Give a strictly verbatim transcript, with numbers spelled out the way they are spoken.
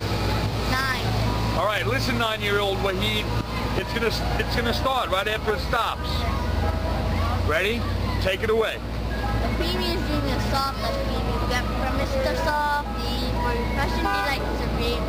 Nine. All right, listen, nine-year-old Wahid. It's gonna it's gonna start right after it stops. Ready? Take it away. The premium is doing a soft, like you get from Mister Soft. The refreshing delight is a great